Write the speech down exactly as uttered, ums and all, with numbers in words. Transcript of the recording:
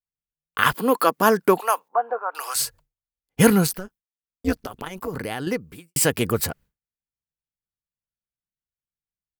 आफ्नो कपाल टोक्न बन्द गर्नुहोस्। हेर्नुहोस् त, यो तपाईँको र्यालले भिजिसकेको छ।